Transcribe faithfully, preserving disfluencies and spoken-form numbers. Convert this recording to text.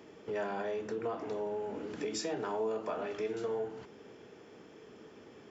Yeah, I do not know. They say an hour, but I didn't know.